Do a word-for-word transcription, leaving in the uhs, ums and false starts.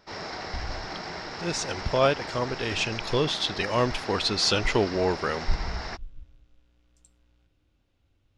This implied accommodation close to the Armed Forces Central War Room.